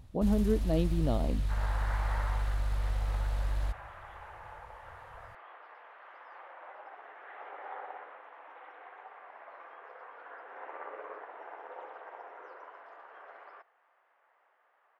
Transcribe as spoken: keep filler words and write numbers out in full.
one hundred ninety-nine.